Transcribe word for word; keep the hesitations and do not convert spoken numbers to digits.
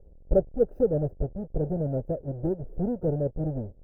प्रत्यक्ष वनस्पती प्रजननाचा उद्योग सुरू करण्यापूर्वी